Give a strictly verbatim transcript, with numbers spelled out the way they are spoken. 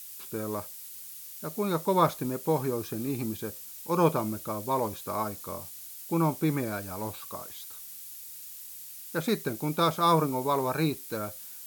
ja kuinka kovasti me pohjoisen ihmiset odotammekaan valoista aikaa, kun on pimeää ja loskaista. Ja sitten kun taas auringonvaloa riittää,